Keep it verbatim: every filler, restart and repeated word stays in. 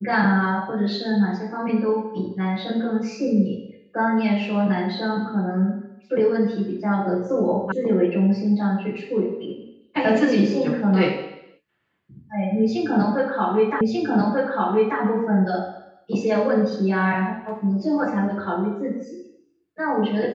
感啊，或者是哪些方面都比男生更细腻。刚刚你也说男生可能处理问题比较的自我化，自己为中心这样去处理，而女性可能对女性可能会考虑大女性可能会考虑大部分的一些问题啊，然后可能最后才会考虑自己。那我觉得